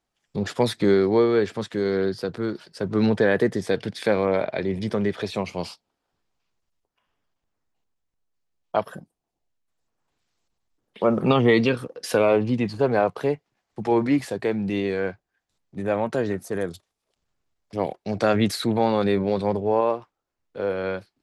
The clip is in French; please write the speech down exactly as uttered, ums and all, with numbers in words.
Donc je pense que ouais, ouais, je pense que ça peut ça peut monter à la tête et ça peut te faire euh, aller vite en dépression, je pense. Après, ouais, non, j'allais dire ça va vite et tout ça, mais après, faut pas oublier que ça a quand même des, euh, des avantages d'être célèbre. Genre, on t'invite souvent dans des bons endroits. euh,